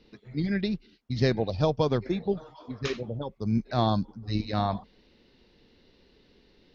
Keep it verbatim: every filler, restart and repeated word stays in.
the community. He's able to help other people. He's able to help the um, the um,